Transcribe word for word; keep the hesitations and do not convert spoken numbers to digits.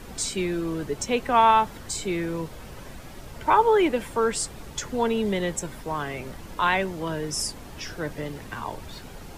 to the takeoff to probably the first twenty minutes of flying, I was tripping out.